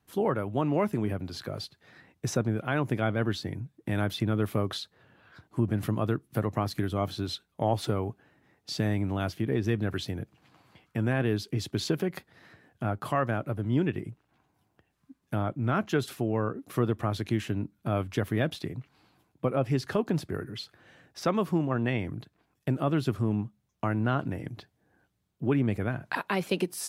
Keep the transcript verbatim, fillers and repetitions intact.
Florida, one more thing we haven't discussed is something that I don't think I've ever seen, and I've seen other folks who have been from other federal prosecutors' offices also saying in the last few days they've never seen it. And that is a specific uh, carve-out of immunity, uh, not just for further prosecution of Jeffrey Epstein, but of his co-conspirators, some of whom are named and others of whom are not named. What do you make of that? I think it's